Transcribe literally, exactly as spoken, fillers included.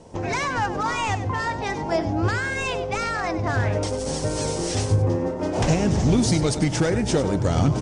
Loverboy approaches with my Valentine. And Lucy must be traded, Charlie Brown.